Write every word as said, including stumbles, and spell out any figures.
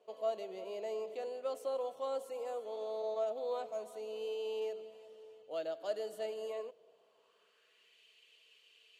ينقلب إليك البصر خاسئا وهو حسير ولقد زينا